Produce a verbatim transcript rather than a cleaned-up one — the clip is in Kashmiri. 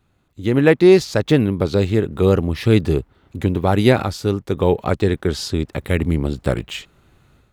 ییٚمہِ لٹہِ سچن بظٲہِر غٲر مُشٲہِدٕ گِیُنٛد واریاہ اصٕل تہٕ گوٚو اترِکس سۭتۍ اکیڈمی منٛز درج۔